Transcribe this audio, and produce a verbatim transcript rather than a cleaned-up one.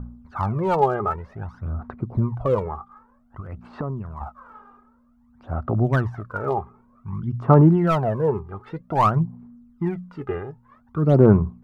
장르 영화에 많이 쓰였어요. 특히 공포 영화, 그리고 액션 영화. 자, 또 뭐가 있을까요? 음, 이천일 년에는 역시 또한 일 집에 또 다른